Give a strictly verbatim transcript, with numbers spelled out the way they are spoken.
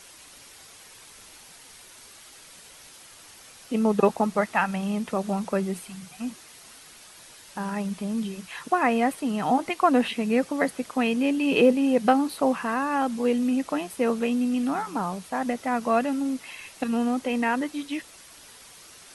Se mudou o comportamento, alguma coisa assim, né? Ah, entendi. Uai, assim, ontem quando eu cheguei, eu conversei com ele, ele, ele balançou o rabo, ele me reconheceu, veio em mim normal, sabe? Até agora eu não, eu não notei nada de